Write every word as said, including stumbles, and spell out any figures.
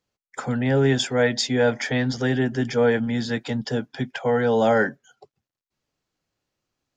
Cornelius writes, "You have translated the joy of music into pictorial art".